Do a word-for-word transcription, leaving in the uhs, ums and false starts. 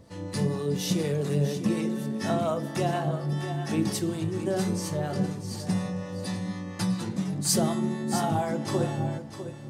Who share the gift of God between themselves. Some are quick